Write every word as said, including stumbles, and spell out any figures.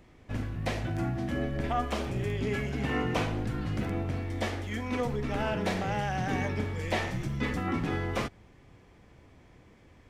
Okay. You know we gotta find a way.